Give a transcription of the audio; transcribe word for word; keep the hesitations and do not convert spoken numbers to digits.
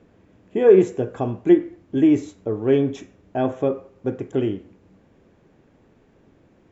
here is the complete list arranged alphabetically